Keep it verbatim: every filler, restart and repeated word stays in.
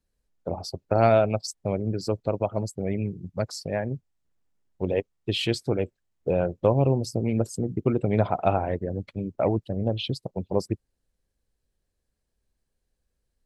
لو حسبتها نفس التمارين بالظبط، أربع خمس تمارين ماكس يعني. ولعبت الشيست ولعبت آه، الظهر ومستنيين، بس ندي كل تمرينة حقها عادي يعني. ممكن في أول تمرينة للشيست أكون خلاص جبت